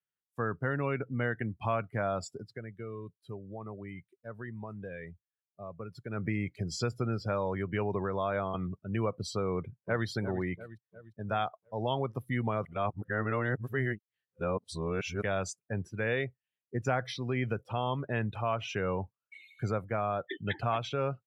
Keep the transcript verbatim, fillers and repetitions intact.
For Paranoid American Podcast, it's going to go to one a week every Monday, uh, but it's going to be consistent as hell. You'll be able to rely on a new episode every single every, week. Every, every, and that, along with a few miles off here, the podcast. And today, it's actually the Tom and Tosh show because I've got Natasha